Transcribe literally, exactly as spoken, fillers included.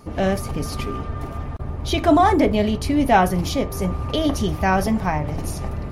Earth's history. She commanded nearly two thousand ships and eighty thousand pirates.